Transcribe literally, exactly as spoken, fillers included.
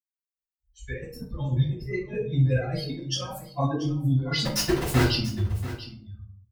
Später promovierte er im Bereich Wirtschaft an der Universität Virginia.